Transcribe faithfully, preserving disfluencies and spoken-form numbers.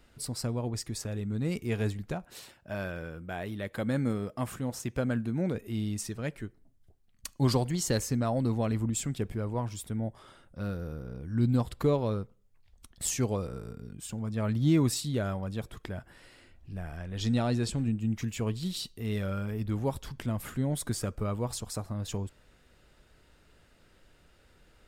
sans savoir où est-ce que ça allait mener, et résultat, euh, bah, il a quand même euh, influencé pas mal de monde, et c'est vrai que aujourd'hui, c'est assez marrant de voir l'évolution qu'a pu avoir justement euh, le nerdcore euh, sur, euh, sur, on va dire, lié aussi à, on va dire, toute la, la, la généralisation d'une, d'une culture geek, et, euh, et de voir toute l'influence que ça peut avoir sur certains, sur